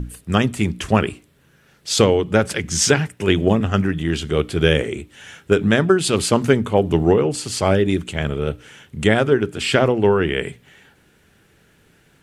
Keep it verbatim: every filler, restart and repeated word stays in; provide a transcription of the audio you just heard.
nineteen twenty. So that's exactly one hundred years ago today that members of something called the Royal Society of Canada gathered at the Chateau Laurier.